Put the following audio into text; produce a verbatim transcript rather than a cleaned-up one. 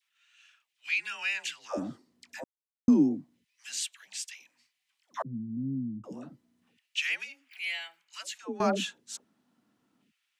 We know Angela and oh, Miss Springsteen. Jamie? Yeah. Let's go watch